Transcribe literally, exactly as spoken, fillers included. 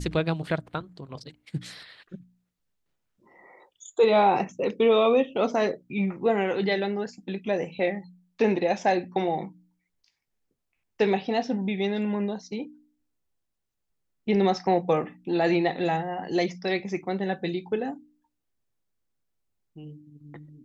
se pueda camuflar tanto, no sé. Estaría, este, pero a ver, o sea, y bueno, ya hablando de esta película de Hair, ¿tendrías algo como, te imaginas viviendo en un mundo así? Yendo más como por la, dina- la, la historia que se cuenta en la película. Mm,